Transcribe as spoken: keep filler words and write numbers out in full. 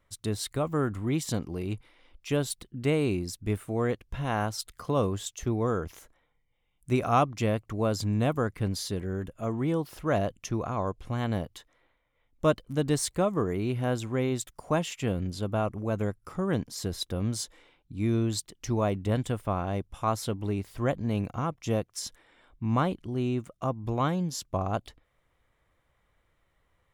discovered recently, just days before it passed close to Earth. The object was never considered a real threat to our planet. But the discovery has raised questions about whether current systems used to identify possibly threatening objects might leave a blind spot